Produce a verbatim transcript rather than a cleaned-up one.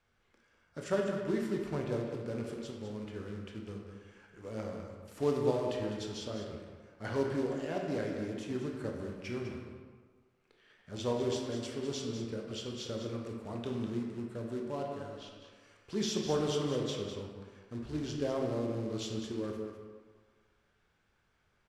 I've tried to briefly point out the benefits of volunteering to the, uh, for the volunteering society. I hope you will add the idea to your recovery journey. As always, thanks for listening to episode seven of the Quantum Leap Recovery Podcast. Please support us on Red Circle, and please download and listen to our